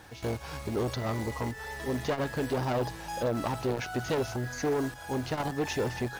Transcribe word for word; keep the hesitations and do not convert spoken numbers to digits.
in Unterrang bekommen. Und ja, da könnt ihr halt, ähm, habt ihr spezielle Funktionen und ja, da wünsche ich euch viel